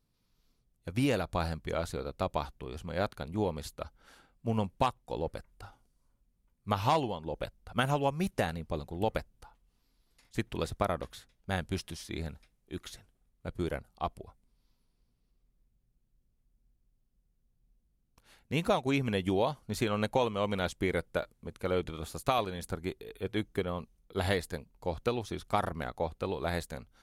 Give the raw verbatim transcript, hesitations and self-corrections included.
ja vielä pahempia asioita tapahtuu, jos mä jatkan juomista, mun on pakko lopettaa. Mä haluan lopettaa. Mä en halua mitään niin paljon kuin lopettaa. Sitten tulee se paradoksi. Mä en pysty siihen yksin. Mä pyydän apua. Niin kauan kuin ihminen juo, niin siinä on ne kolme ominaispiirrettä, mitkä löytyy tuosta Stalinistakin, että ykkönen on läheisten kohtelu, siis karmea kohtelu, läheisten